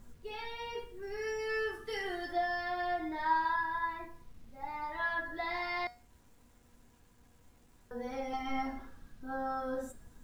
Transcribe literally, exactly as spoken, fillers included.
Escape through the night that are blessed there.